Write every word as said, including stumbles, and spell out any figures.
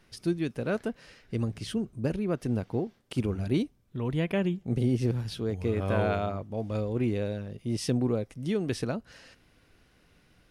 Estudioetarat, eman kizun berri baten dako, kirolari. Loriakari. Biba, zuek wow. Eta bon, ba, hori uh, izenburuak dion bezala.